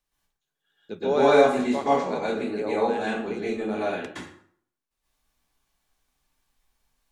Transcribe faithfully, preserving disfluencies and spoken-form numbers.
The boy, the boy offered his bottle, hoping that the old man would leave him alone.